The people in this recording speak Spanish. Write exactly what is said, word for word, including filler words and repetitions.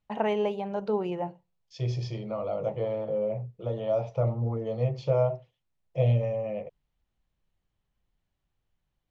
releyendo tu vida. Sí, sí, sí, no, la verdad que la llegada está muy bien hecha. eh,